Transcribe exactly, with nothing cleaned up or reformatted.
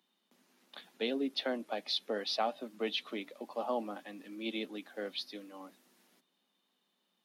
Bailey Turnpike spur south of Bridge Creek, Oklahoma and immediately curves due north.